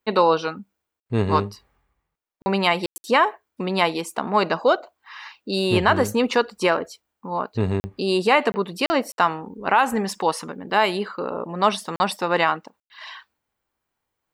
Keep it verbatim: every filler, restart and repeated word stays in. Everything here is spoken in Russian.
не должен. Угу. Вот. У меня есть я, у меня есть там мой доход, и угу. надо с ним что-то делать. Вот. Угу. И я это буду делать там разными способами, да, их множество-множество вариантов.